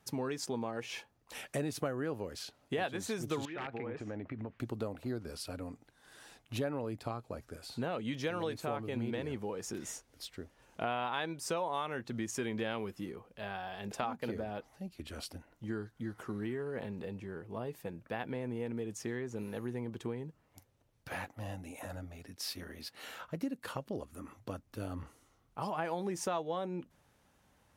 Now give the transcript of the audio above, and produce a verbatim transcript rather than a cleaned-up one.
It's Maurice LaMarche. And it's my real voice. Yeah, this is, is the is real shocking voice. To many people. People don't hear this. I don't generally talk like this. No, you generally in talk in media. Many voices. That's true. Uh, I'm so honored to be sitting down with you uh, and talking Thank about Thank you, Justin. your your career and, and your life and Batman the Animated Series and everything in between. Batman the Animated Series. I did a couple of them, but... Um, oh, I only saw one